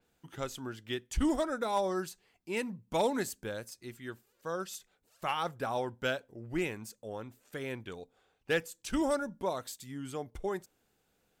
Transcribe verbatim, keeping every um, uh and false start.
Customers get two hundred dollars in bonus bets if your first five dollar bet wins on FanDuel. That's two hundred bucks to use on points.